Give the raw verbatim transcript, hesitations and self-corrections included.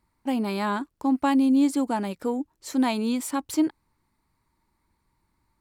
रायनाया कम्पानिनि जौगानायखौ सुनायनि साबसिन